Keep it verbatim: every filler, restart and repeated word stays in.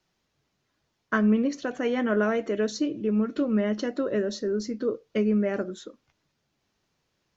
Administratzailea nolabait erosi, limurtu, mehatxatu edo seduzitu egin behar duzu.